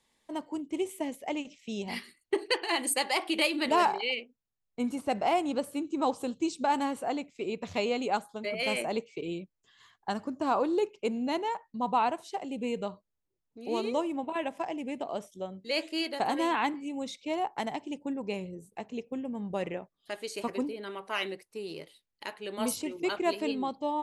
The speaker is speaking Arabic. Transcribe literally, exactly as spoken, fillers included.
انا كنت لسه هسألك فيها. انا سابقاكي دايما ولا لا ايه؟ انت سبقاني، بس انت ما وصلتيش بقى انا هسألك في ايه. تخيلي اصلا كنت بايه؟ هسألك في ايه. انا كنت هقولك ان انا ما بعرفش اقلي بيضة. ايه؟ والله ما بعرف اقلي بيضة اصلا. ليه كده فانا طيب؟ عندي مشكلة، انا اكلي كله جاهز، اكلي كله من بره. خافيش يا حبيبتي، فكنت، هنا مطاعم كتير، اكل مش مصري الفكرة واكل في هندي.